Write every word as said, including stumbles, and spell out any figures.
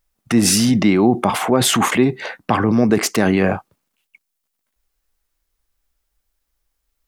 des idéaux parfois soufflés par le monde extérieur.